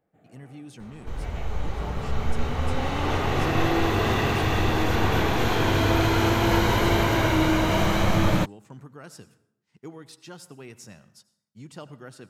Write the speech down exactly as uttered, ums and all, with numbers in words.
Interviews or news. From Progressive. It works just the way it sounds. You tell Progressive